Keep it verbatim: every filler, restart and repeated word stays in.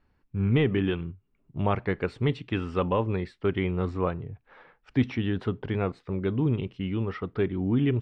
Maybelline – марка косметики с забавной историей названия. В тысяча девятьсот тринадцатом году некий юноша Терри Уильямс